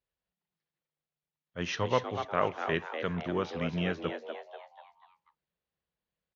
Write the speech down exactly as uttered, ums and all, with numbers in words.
Això va portar al fet que ambdues línies de